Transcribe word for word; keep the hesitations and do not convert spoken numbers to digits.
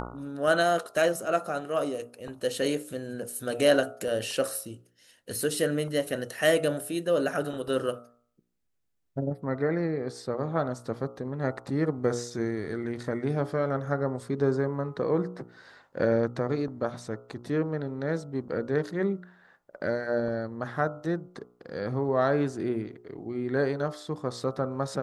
وانا كنت عايز اسالك عن رايك، انت شايف ان في مجالك الشخصي السوشيال ميديا كانت حاجه مفيده ولا حاجه مضره؟ أنا في مجالي الصراحة أنا استفدت منها كتير، بس اللي يخليها فعلا حاجة مفيدة زي ما أنت قلت آه، طريقة بحثك. كتير من الناس بيبقى داخل آه، محدد آه، هو عايز ايه، ويلاقي نفسه خاصة مثلا